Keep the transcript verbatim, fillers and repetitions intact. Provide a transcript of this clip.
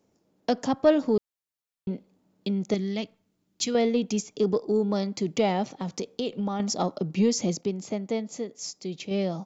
A couple who an intellectually disabled woman to death after eight months of abuse has been sentenced to jail.